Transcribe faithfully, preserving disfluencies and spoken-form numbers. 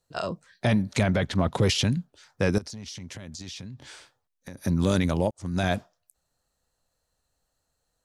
So, and going back to my question, that, that's an interesting transition and learning a lot from that.